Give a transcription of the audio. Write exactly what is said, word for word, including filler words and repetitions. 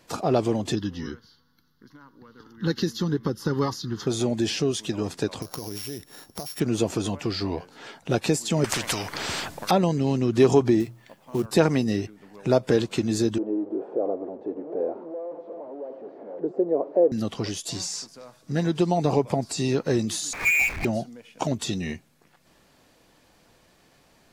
à la volonté de Dieu. La question n'est pas de savoir si nous faisons des choses qui doivent être corrigées, parce que nous en faisons toujours. La question est plutôt, allons-nous nous dérober ou terminer l'appel qui nous est donné de faire la volonté du Père? Le Seigneur aime notre justice, mais nous demande à repentir et une soumission continue.